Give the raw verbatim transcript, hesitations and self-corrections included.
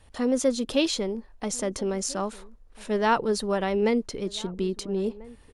Time is education, I said to myself, for that was what I meant it should be to me.